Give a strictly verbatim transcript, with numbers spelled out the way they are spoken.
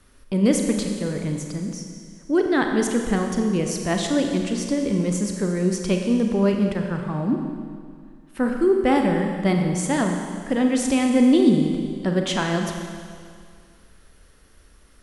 In this particular instance, would not Mister Pendleton be especially interested in Missus Carew's taking the boy into her home? For who better than himself could understand the need of a child's